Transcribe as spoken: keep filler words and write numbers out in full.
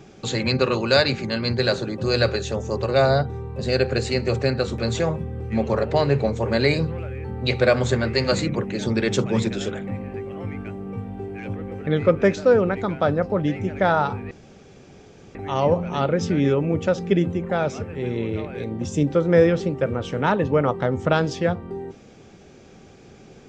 Procedimiento regular y finalmente la solicitud de la pensión fue otorgada. El señor expresidente ostenta su pensión como corresponde, conforme a ley, y esperamos se mantenga así porque es un derecho constitucional. En el contexto de una campaña política ha, ha recibido muchas críticas eh, en distintos medios internacionales. Bueno, acá en Francia